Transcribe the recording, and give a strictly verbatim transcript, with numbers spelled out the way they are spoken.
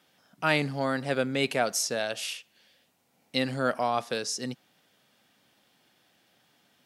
Einhorn have a makeout sesh in her office, and